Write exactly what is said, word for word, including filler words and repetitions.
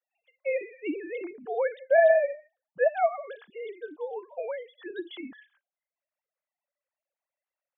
If these eight boys beg, then I'll escape the gold away to the chief.